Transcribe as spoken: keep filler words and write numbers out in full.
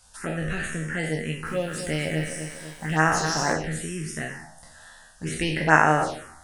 from the past and present in crow status and how society perceives them. We speak about